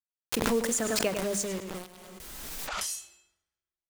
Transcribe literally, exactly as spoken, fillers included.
He pulled himself together as a